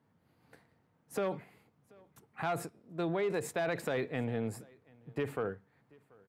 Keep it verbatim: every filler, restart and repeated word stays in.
So, how's the way that static site engines differ